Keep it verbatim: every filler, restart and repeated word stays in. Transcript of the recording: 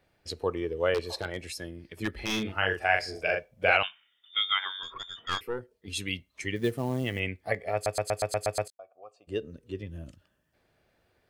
support it either way. It's just kind of interesting. If you're paying higher taxes, that that you should be treated differently. I mean, I, that's, that's, that's, that's, that's, that's like what's he getting getting at?